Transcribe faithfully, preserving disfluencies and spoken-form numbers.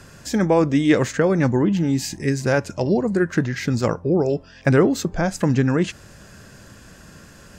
The thing about the Australian Aborigines is that a lot of their traditions are oral and they're also passed from generation